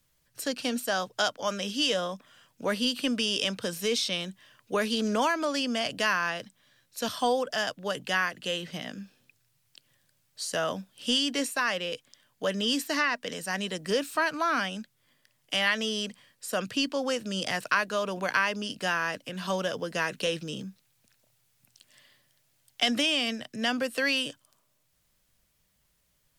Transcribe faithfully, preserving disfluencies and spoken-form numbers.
took himself up on the hill where he can be in position where he normally met God to hold up what God gave him. So he decided what needs to happen is I need a good front line and I need some people with me as I go to where I meet God and hold up what God gave me. And then number three,